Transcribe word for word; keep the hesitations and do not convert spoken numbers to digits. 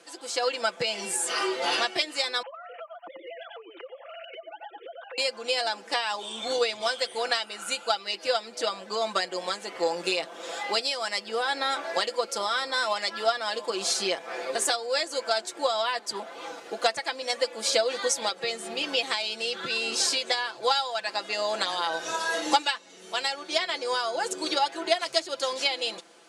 Kushauri mapenzi. Mapenzi yana Ile gunia la mkaa ungue, mwanze kuona amezikwa, amewekewa mti wa mgomba ndio mwanze kuongea. Wenyewe wanajuana walikotoana, wanajuana walikoishia. Sasa uwezo ukachukua watu ukataka mimi nianze kushauri kuhusu mapenzi, mimi hainipi shida, wao watakavyoona wao. Kwamba wanarudiana ni wao. Huwezi kujua wakirudiana kesho utaongea nini.